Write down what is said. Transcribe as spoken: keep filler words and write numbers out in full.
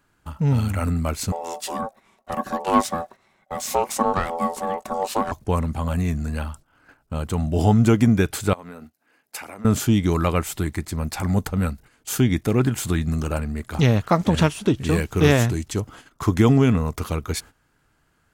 음. 라는 말씀이지요. 바로 거기에서 수익성과 안전성을 동시에 확보하는 방안이 있느냐. 좀 모험적인 데 투자하면 잘하면 수익이 올라갈 수도 있겠지만 잘못하면 수익이 떨어질 수도 있는 것 아닙니까? 예, 깡통 찰 수도 있죠. 예, 그럴 예. 수도 있죠. 그 경우에는 어떻게 할 것인가.